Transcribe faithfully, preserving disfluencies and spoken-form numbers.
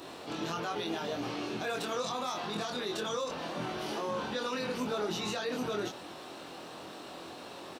ဟာသားပညာရမှာအဲ့တော့ကျွန်တော်တို့အောက်ကမိသားစုတွေကျွန်တော်တို့ဟိုပြလုံးလေးတစ်ခုပြောလို့ရှိစရာလေးတစ်ခုပြောလို့